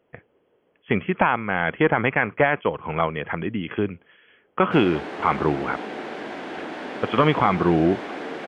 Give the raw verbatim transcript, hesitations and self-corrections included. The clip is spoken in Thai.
สิ่งที่ตามมาที่จะทำให้การแก้โจทย์ของเราเนี่ยทำได้ดีขึ้นก็คือความรู้ครับเราจะต้องมีความรู้